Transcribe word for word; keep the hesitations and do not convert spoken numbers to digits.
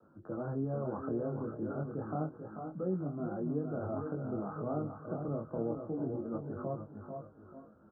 الكراهية وهي صحتها، بينما عيدها حزب الأحرار إثر توصله إلى اتخاذ